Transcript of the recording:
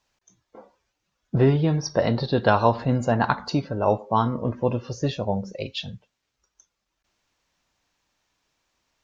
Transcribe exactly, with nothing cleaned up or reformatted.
Williams beendete daraufhin seine aktive Laufbahn und wurde Versicherungsagent.